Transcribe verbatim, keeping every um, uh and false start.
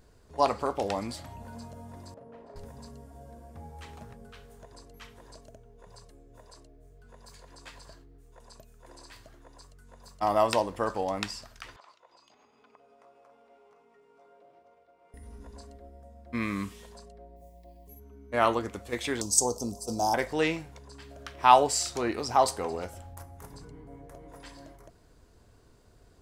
A lot of purple ones. Oh, that was all the purple ones. Hmm. Yeah, I'll look at the pictures and sort them thematically. House. What does house go with?